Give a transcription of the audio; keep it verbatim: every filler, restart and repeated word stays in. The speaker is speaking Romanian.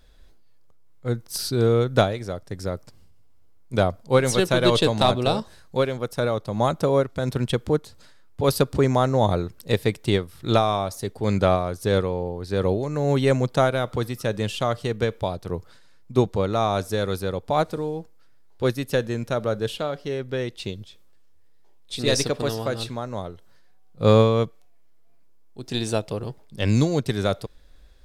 Îți, da, exact, exact. Da, ori învățare automată, ori învățare automată, ori pentru început poți să pui manual, efectiv, la secunda zero zero unu e mutarea, poziția din șah e B patru. După, la zero zero patru, poziția din tabla de șah e B cinci. Cine Știi, adică poți să faci și manual. Uh, utilizatorul? Nu utilizatorul.